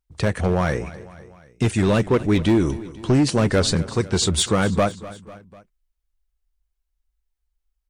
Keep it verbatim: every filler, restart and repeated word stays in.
Tech Hawaii. If you like what we do, please like us and click the subscribe button.